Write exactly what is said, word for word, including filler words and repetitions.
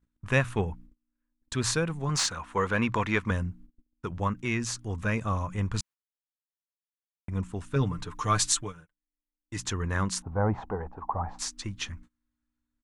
Therefore, to assert of oneself or of any body of men that one is or they are in possession and fulfillment of Christ's word is to renounce the very spirit of Christ's teaching.